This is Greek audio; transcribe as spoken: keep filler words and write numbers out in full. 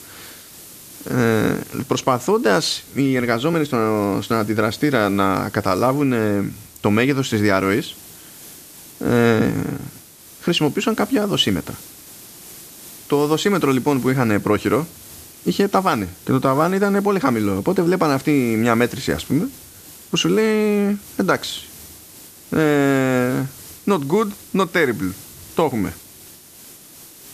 Ε, προσπαθώντας οι εργαζόμενοι στο, στον αντιδραστήρα να καταλάβουν ε, το μέγεθος της διαρροής, ε, χρησιμοποιούσαν κάποια δοσίμετρα. Το δοσίμετρο λοιπόν που είχαν πρόχειρο είχε ταβάνι και το ταβάνι ήταν πολύ χαμηλό, οπότε βλέπαν αυτή μια μέτρηση, ας πούμε, που σου λέει εντάξει, ε, not good, not terrible, το έχουμε.